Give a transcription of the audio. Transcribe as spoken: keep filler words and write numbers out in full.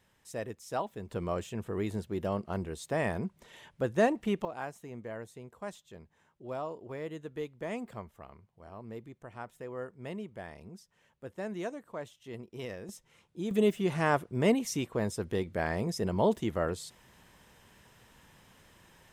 set itself into motion for reasons we don't understand. But then people ask the embarrassing question, well, where did the Big Bang come from? Well, maybe perhaps there were many bangs. But then the other question is, even if you have many sequences of Big Bangs in a multiverse,